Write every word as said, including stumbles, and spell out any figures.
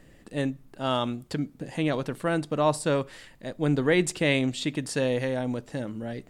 and um, to hang out with her friends, but also when the raids came, she could say, hey, I'm with him, right?